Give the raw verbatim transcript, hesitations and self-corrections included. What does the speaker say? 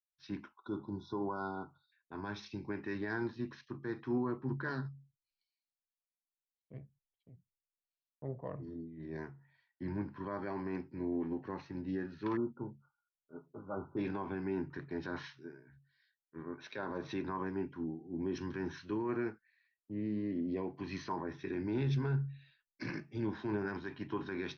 ciclo que começou há, há mais de cinquenta anos e que se perpetua por cá. Sim, sim, concordo. E, eh, e muito provavelmente no, no próximo dia dezoito eh, vai sair novamente quem já se, eh, se calhar vai sair novamente o, o mesmo vencedor e, e a oposição vai ser a mesma, e no fundo andamos aqui todos a gastar